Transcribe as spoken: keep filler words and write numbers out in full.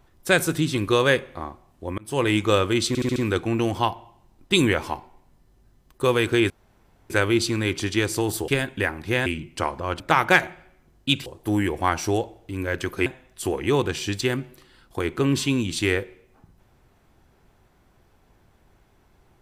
再次提醒各位啊，我们做了一个微信的公众号订阅号，各位可以在微信内直接搜索天两天，可以找到大概一天都有话说，应该就可以左右的时间会更新一些